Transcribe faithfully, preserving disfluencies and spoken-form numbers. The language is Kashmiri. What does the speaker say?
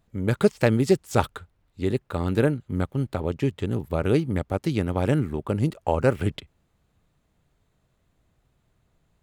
مےٚ کھژ تمہ وز ژکھ ییٚلہ کاندرن مےٚ کُن توجہ دنہٕ ورٲے مےٚ پتہٕ ینہٕ والین لوٗکن ہٕنٛدۍ آرڈر رٔٹۍ۔